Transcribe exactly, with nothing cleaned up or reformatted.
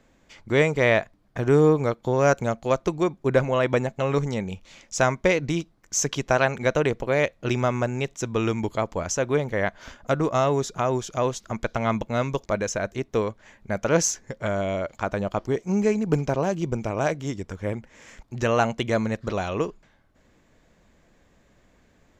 Gue yang kayak, aduh gak kuat, gak kuat tuh gue udah mulai banyak ngeluhnya nih. Sampai di sekitaran, gak tau deh, pokoknya lima menit sebelum buka puasa gue yang kayak, aduh aus, aus, aus, sampai ngambek-ngambek pada saat itu. Nah terus uh, kata nyokap gue, enggak ini bentar lagi, bentar lagi gitu kan. Jelang tiga menit berlalu,